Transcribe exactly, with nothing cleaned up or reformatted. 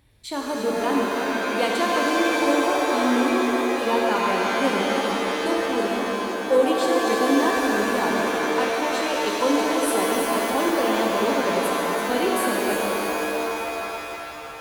शाह दुर्रानी याच्याकडून या काव्यात तो पुरी ओडिशा जगन्नाथ मंदिरात अठराशे एकोणतीस साली स्थापन करण्याबरोबरच बरीच संकट